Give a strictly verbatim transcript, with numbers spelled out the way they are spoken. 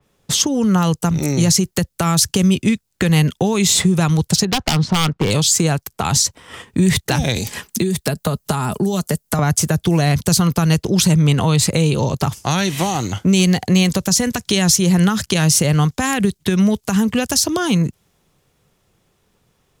suunnalta mm. ja sitten taas Kemi ykkönen olisi hyvä, mutta se datan saanti ei ole sieltä taas yhtä, yhtä tota, luotettavaa, että sitä tulee, että sanotaan, että useammin olisi ei oota. Aivan. Niin, niin tota, sen takia siihen Nahkiaiseen on päädytty, mutta hän kyllä tässä main